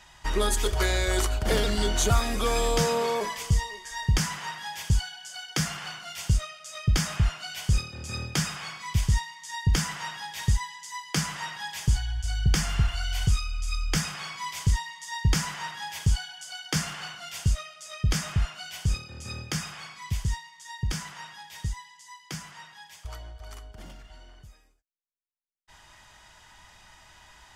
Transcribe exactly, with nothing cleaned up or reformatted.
Plus the bears in the jungle.